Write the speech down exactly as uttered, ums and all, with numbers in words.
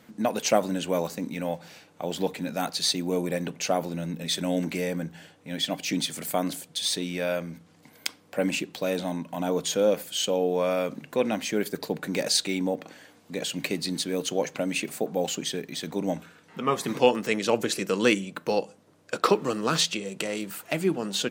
Not the travelling as well. I think, you know, I was looking at that to see where we'd end up travelling, and it's an home game, and you know, it's an opportunity for the fans to see um, Premiership players on, on our turf. So uh, good, and I'm sure if the club can get a scheme up, we'll get some kids in to be able to watch Premiership football. So it's a it's a good one. The most important thing is obviously the league, but a cup run last year gave everyone such